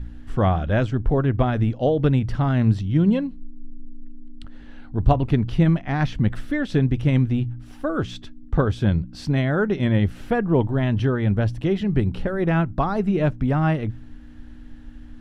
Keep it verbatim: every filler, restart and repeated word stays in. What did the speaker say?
fraud. As reported by the Albany Times-Union, Republican Kim Ash McPherson became the first person snared in a federal grand jury investigation being carried out by the F B I